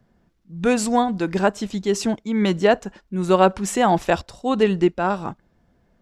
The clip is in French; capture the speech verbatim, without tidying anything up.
besoin de gratification immédiate nous aura poussé à en faire trop dès le départ.